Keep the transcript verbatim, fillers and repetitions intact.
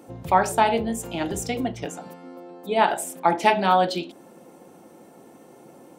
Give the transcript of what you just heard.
farsightedness and astigmatism. Yes, our technology